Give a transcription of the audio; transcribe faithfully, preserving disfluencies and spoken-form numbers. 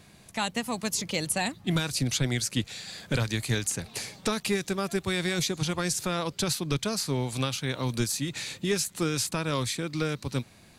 K T V P trzy Kielce i Marcin Przemirski, Radio Kielce. Takie tematy pojawiają się, proszę Państwa, od czasu do czasu w naszej audycji. Jest stare osiedle, potem